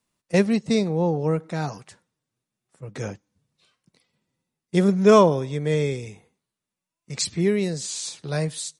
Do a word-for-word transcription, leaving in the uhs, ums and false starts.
everything will work out for good. Even though you may experience life's